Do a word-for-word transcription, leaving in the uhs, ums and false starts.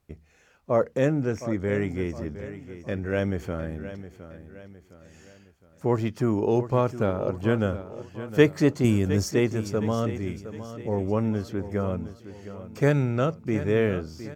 are endlessly variegated and ramified. forty-two. O Partha, Arjuna, fixity in the state of samadhi, or oneness with God, cannot be theirs